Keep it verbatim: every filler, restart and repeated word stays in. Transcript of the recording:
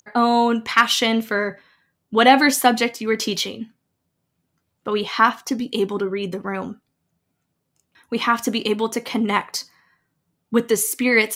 own passion for whatever subject you were teaching. But we have to be able to read the room. We have to be able to connect with the spirits